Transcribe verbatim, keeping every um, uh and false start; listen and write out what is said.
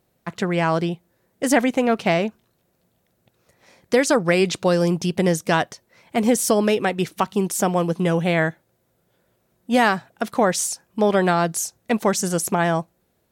Back to reality. Is everything okay? There's a rage boiling deep in his gut, and his soulmate might be fucking someone with no hair. Yeah, of course, Mulder nods and forces a smile.